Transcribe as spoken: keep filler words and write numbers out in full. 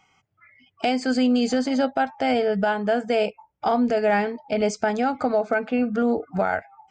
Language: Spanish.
En sus inicios hizo parte de bandas de underground en español como Franklin Blue Bar.